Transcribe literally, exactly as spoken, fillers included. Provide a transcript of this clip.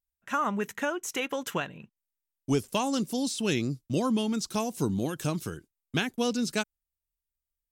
Com with code staple twenty. With fall in full swing, more moments call for more comfort. Mack Weldon's got